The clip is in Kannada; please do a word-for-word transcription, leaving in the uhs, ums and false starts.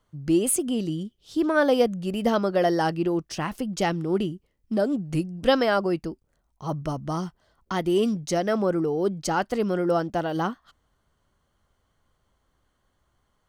ಬೇಸಿಗೆಲಿ ಹಿಮಾಲಯದ್ ಗಿರಿಧಾಮಗಳಲ್ಲಾಗಿರೋ ಟ್ರಾಫಿಕ್ ಜಾಮ್ ನೋಡಿ ನಂಗ್ ದಿಗ್ಭ್ರಮೆ ಆಗೋಯ್ತು. ಅಬ್ಬಬ್ಬಾ! ಅದೇನ್ ಜನಮರುಳೋ ಜಾತ್ರೆ ಮರುಳೋ ಅಂತಾರಲ!